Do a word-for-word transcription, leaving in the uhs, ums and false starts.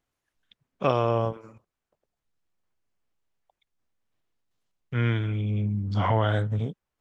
أم... مم، هو يعني